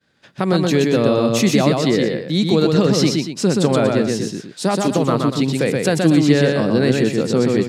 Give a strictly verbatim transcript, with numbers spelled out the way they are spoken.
他们觉得去了解敌国的特性是很重要的一件事，所以他主动拿出经费赞助一些呃人类学者、社会学